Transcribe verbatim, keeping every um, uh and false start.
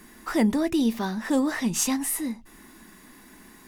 很多地方和我很相似。